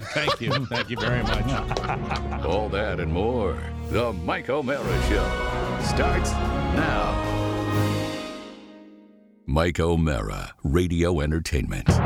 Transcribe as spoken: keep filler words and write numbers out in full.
Thank you. Thank you very much. All that and more. The Mike O'Mara Show starts now. Mike O'Mara, Radio Entertainment.